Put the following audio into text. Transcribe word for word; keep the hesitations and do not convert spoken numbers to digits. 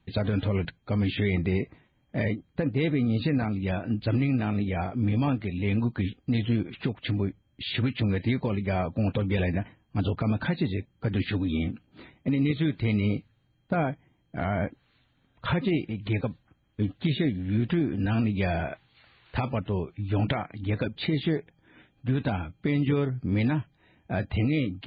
扎顿托了革命学院的，哎，但这边人些能力啊，证明能力啊，迷茫给两个给那种学全部学会中的第一个那个工作别来的，我就干嘛开始这个都学会人，因为那时候天呢，但啊，开始这个这些宇宙能力啊，差不多用到一个确实，就打变做咩呢？啊，听人